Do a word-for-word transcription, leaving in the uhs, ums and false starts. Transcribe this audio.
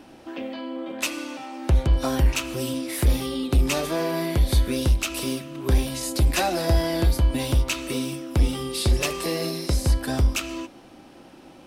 Are we fading lovers? We keep wasting colors. Maybe we should let this go.